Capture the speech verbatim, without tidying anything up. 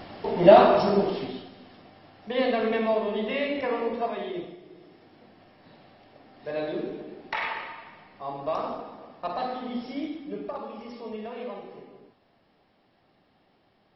Et là, je poursuis. Bien dans le même ordre d'idées, qu'avons-nous travaillé? Ben la deux, en bas, à partir d'ici, ne pas briser son élan et rentrer.